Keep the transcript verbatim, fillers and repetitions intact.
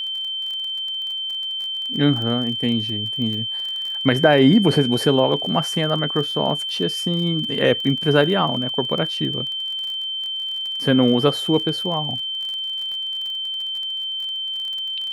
Aham, entendi, entendi. Mas daí você você loga com uma senha da Microsoft, assim, é empresarial, né, corporativa. Você não usa a sua pessoal.